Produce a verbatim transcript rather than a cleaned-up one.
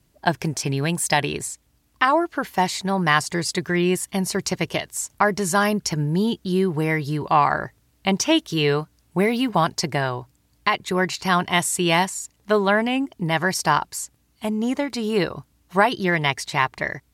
of continuing studies. Our professional master's degrees and certificates are designed to meet you where you are and take you where you want to go. At Georgetown S C S, the learning never stops, and neither do you. Write your next chapter